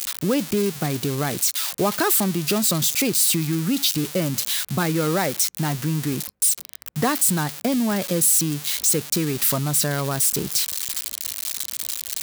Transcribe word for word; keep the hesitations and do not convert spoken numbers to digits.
wey dey by the right. Waka from the Johnson straight till you reach the end. By your right, na Green Grade. That's na N Y S C Secretariat for Nasarawa State.